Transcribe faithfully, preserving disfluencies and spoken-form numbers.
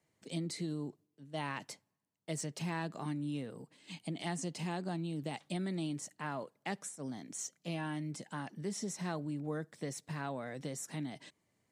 into that as a tag on you. And as a tag on you, that emanates out excellence. And uh, this is how we work this power, this kind of